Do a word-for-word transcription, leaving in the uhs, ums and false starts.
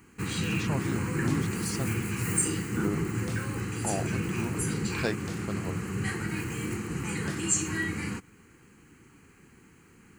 Changer douze cinq le en retour Craig von Roll.